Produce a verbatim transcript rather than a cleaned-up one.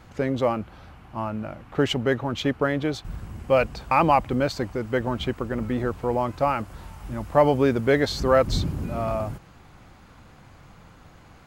things on, on uh, crucial bighorn sheep ranges, but I'm optimistic that bighorn sheep are going to be here for a long time. You know, probably the biggest threats uh,